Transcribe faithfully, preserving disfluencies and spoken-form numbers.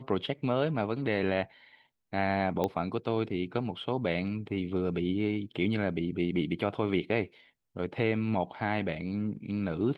project mới, mà vấn đề là à, bộ phận của tôi thì có một số bạn thì vừa bị kiểu như là bị bị bị bị cho thôi việc ấy, rồi thêm một hai bạn nữ